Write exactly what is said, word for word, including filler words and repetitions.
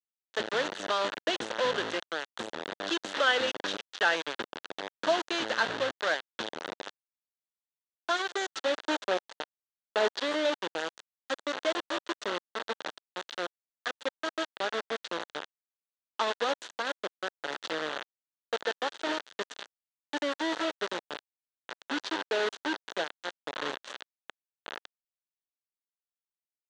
The great smile makes all the difference. Keep smiling, keep shining. Colgate Aqua Fresh. Father twenty twenty, Nigeria Unite has been dedicated to improving education and supporting vulnerable children. Our work spans across Nigeria, from the national system to the rural villages, reaching those who do not have the means.